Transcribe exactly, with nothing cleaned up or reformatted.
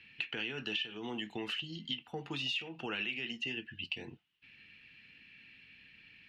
Période d'achèvement du conflit, il prend position pour la légalité républicaine.